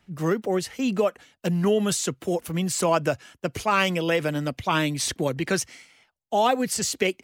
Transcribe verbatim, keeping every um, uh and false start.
group, or has he got enormous support from inside the, the playing eleven and the playing squad? Because I would suspect